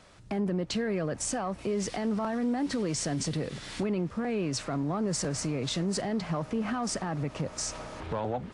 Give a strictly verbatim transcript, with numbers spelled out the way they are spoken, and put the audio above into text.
And the material itself is environmentally sensitive, winning praise from lung associations and healthy house advocates. Well, what